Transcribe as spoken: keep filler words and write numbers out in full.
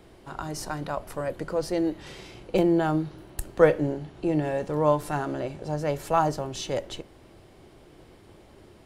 I signed up for it because in, in um, Britain, you know, the royal family, as I say, flies on shit.